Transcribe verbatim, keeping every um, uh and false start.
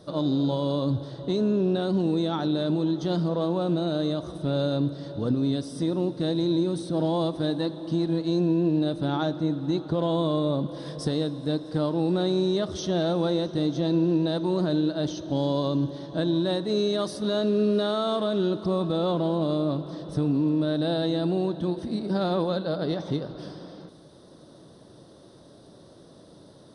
الله إنه يعلم الجهر وما يخفى ونيسرك لليسرى فذكر إن نفعت الذكرى سيذكر من يخشى ويتجنبها الأشقى الذي يصلى النار الكبرى ثم لا يموت فيها ولا يحيا